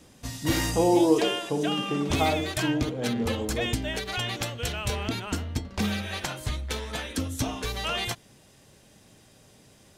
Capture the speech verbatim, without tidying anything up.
Little Chongqing High School and the